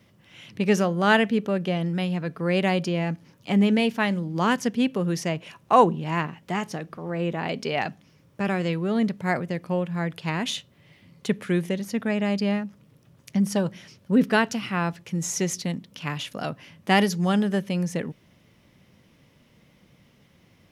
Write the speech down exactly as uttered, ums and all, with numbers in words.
Because a lot of people, again, may have a great idea, and they may find lots of people who say, oh, yeah, that's a great idea. But are they willing to part with their cold, hard cash to prove that it's a great idea? And so we've got to have consistent cash flow. That is one of the things that